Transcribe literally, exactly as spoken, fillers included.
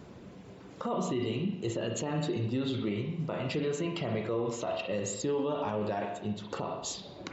Cloud seeding is an attempt to induce rain by introducing chemicals such as silver iodide into clouds.